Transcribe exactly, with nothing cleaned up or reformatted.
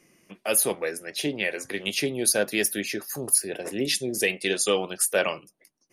Особое значение разграничению соответствующих функций различных заинтересованных сторон.